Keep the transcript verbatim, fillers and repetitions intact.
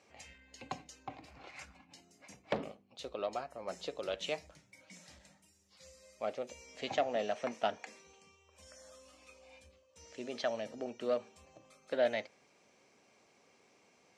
trước của lò bát và mặt trước của lò chép. Và chỗ phía trong này là phân tần, phía bên trong này có bông tương. Cái đời này